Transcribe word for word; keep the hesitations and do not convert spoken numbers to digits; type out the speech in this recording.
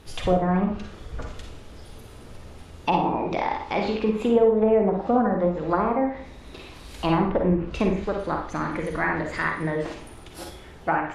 twittering. And uh, as you can see over there in the corner, there's a ladder. And I'm putting Tim's flip-flops on because the ground is hot and those rocks